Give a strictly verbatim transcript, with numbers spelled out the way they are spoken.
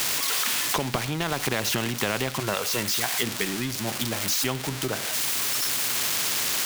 Compagina la creación literaria con la docencia, el periodismo y la gestión cultural.